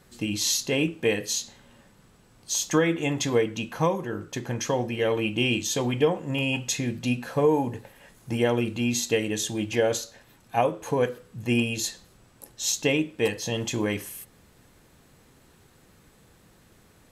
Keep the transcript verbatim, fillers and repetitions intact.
the state bits straight into a decoder to control the L E D. So we don't need to decode the L E D status. We just output these state bits into a